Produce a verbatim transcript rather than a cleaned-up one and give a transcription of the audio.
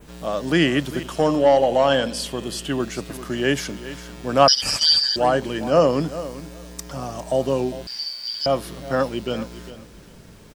uh, lead the Cornwall Alliance for the Stewardship of Creation. We're not widely known, uh, although we have apparently been